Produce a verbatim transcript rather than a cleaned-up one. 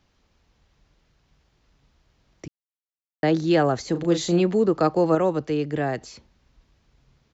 Надоело, все больше не буду какого робота играть.